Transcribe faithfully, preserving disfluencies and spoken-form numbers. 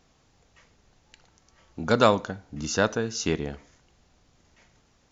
гадалка десятая серия